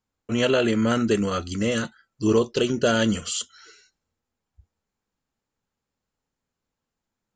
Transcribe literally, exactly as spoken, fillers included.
El servicio colonial alemán de Nueva Guinea duró treinta años.